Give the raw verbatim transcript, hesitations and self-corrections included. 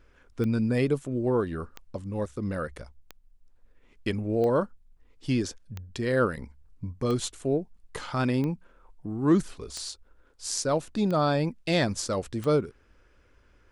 than the native warrior of North America. In war, he is daring, boastful, cunning, ruthless, self-denying, and self-devoted.